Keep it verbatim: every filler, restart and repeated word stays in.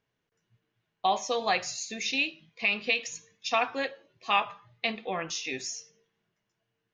Also likes sushi, pancakes, chocolate, pop, and orange juice.